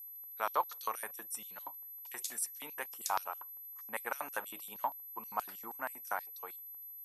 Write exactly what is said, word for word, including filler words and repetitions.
La doktora edzino estis kvindekjara, negranda virino kun maljunaj trajtoj.